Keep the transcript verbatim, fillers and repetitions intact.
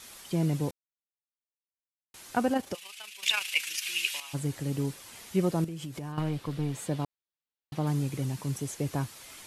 nebo a vedle toho tam pořád existují oázy klidu. Život tam běží dál, jako by se vala někde na konci světa.